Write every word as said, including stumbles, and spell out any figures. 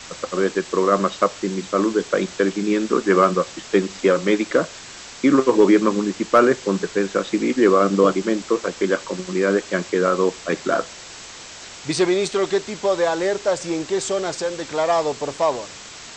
a través del programa SAPTI Mi Salud está interviniendo, llevando asistencia médica, y los gobiernos municipales con defensa civil llevando alimentos a aquellas comunidades que han quedado aisladas. Viceministro, ¿qué tipo de alertas y en qué zonas se han declarado, por favor?